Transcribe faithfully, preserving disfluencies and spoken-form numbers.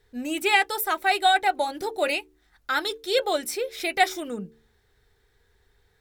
নিজে এত সাফাই গাওয়াটা বন্ধ করে আমি কি বলছি সেটা শুনুন।